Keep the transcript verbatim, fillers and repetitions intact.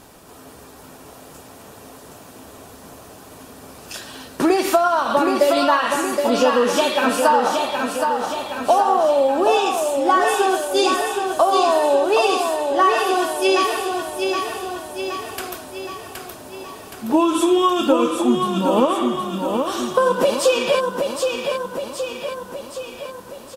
Plus fort, bande de limaces, ou je vous jette un sort. Oh oui, la saucisse. Oh oui, la saucisse. Besoin d'un coup de main. Oh pitié, oh pitié, oh pitié.